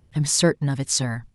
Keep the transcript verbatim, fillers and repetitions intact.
I'm certain of it, sir.